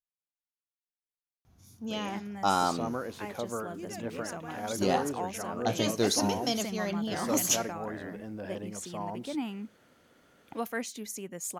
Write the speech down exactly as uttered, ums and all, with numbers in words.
Yeah. And this Um Summer is to I just cover love this movie different so much. So Yeah. that's categories or also genres I think just a there's some commitment if you're single in mother here. and Subcategories daughter within the that you heading of see in the Psalms. beginning. Well, first you see this